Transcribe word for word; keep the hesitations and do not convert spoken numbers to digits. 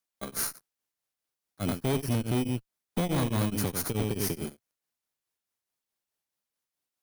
Unfortunately, no one wants to still busy.